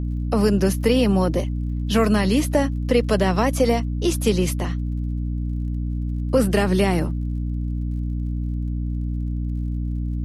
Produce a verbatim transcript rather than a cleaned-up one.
в индустрии моды, журналиста, преподавателя и стилиста. Поздравляю!